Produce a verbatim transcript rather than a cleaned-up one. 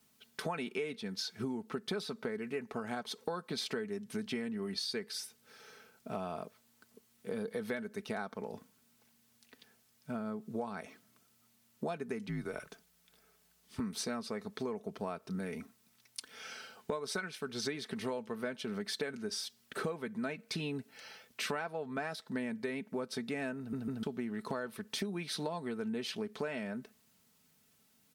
twenty agents who participated and perhaps orchestrated the January sixth uh, event at the Capitol. Uh, why? Why did they do that? Hmm, sounds like a political plot to me. Well, the Centers for Disease Control and Prevention have extended this COVID nineteen travel mask mandate once again. It will be required for two weeks longer than initially planned.